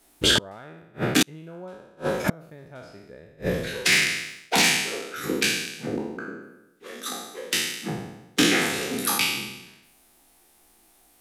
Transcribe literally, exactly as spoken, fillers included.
cry. And you know what? Have a fantastic day.